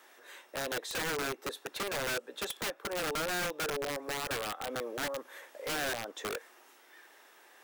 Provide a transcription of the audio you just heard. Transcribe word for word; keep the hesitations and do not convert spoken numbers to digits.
and accelerate this patina a little bit just by putting a little bit of warm water on, I mean warm air onto it.